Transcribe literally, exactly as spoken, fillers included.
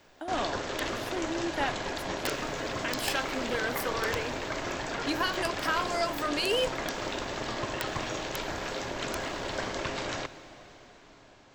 Oh, actually, maybe that makes me feel better. I'm shocking their authority. You have no power over me?